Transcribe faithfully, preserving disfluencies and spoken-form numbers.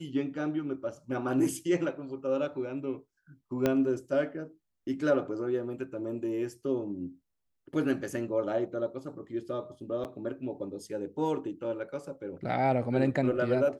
y yo en cambio me, me amanecía en la computadora jugando, jugando StarCraft. Y claro, pues obviamente también de esto, pues me empecé a engordar y toda la cosa, porque yo estaba acostumbrado a comer como cuando hacía deporte y toda la cosa, pero... Claro, comer en cantidad. Pero la verdad,